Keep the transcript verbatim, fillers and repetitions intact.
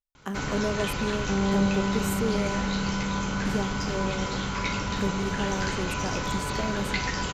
A ona vlastně tam popisuje, jak probíhala ženská obřízka. Ona si